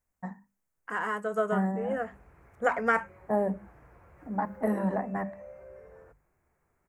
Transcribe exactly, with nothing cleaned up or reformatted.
À, à, rồi, rồi, rồi, nghĩ À, rồi. Lại mặt. ừ, mặt, ừ, lại mặt.